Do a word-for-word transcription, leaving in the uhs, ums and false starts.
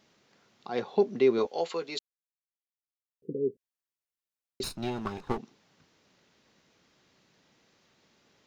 I hope they will offer this near my home.